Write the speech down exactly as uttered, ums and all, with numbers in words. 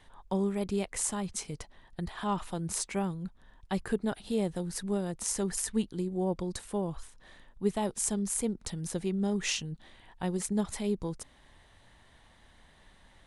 already excited and half unstrung, I could not hear those words so sweetly warbled forth, without some symptoms of emotion I was not able to.